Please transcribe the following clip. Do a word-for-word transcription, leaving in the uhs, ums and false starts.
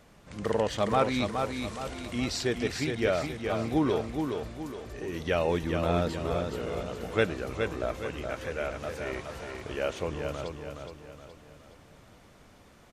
Rosamari y Setefilla Angulo. Eh, ya hoy unas, unas, unas mujeres, ya mujeres, la Jera nace, ya son unas.